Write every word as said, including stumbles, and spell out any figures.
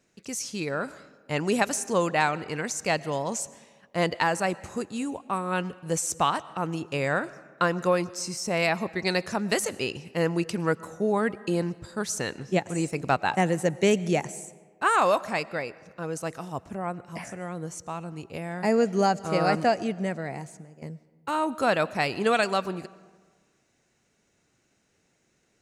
Break is here, and we have a slowdown in our schedules. And as I put you on the spot on the air, I'm going to say, I hope you're going to come visit me, and we can record in person. Yes. What do you think about that? That is a big yes. Oh, okay, great. I was like, oh, I'll put her on. I'll put her on the spot on the air. I would love to. Um, I thought you'd never ask, Megan. Oh, good. Okay. You know what I love when you.